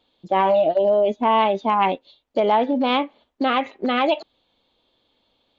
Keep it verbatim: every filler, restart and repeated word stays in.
ใจเออใช่ใช่เสร็จแล้วใช่ไหมน้าน้าเนี่ย